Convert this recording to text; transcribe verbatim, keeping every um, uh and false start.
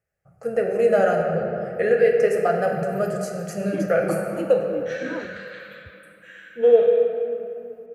근데 우리나라는 뭐 엘리베이터에서 만나면 눈 마주치면 죽는 줄 알고 뭐